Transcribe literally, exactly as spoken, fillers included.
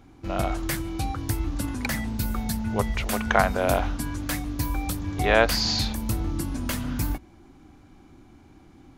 Uh, what what kind of? Yes.